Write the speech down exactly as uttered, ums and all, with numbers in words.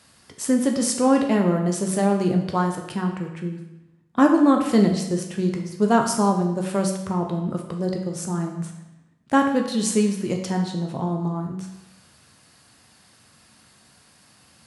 since a destroyed error necessarily implies a counter-truth. I will not finish this treatise without solving the first problem of political science, that which receives the attention of all minds.